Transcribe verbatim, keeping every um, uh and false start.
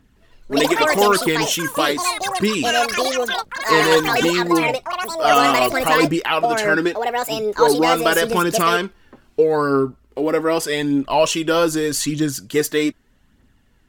When they get the Korakuen, she fights B. And then B will, uh, and then B will uh, probably be out of the tournament or, or run by that point in time, or, or whatever else. And all she does is she just gets a